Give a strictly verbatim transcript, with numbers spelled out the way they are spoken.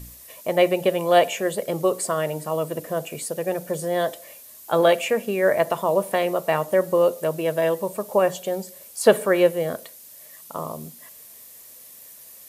And they've been giving lectures and book signings all over the country. So they're going to present a lecture here at the Hall of Fame about their book. They'll be available for questions. It's a free event. Um,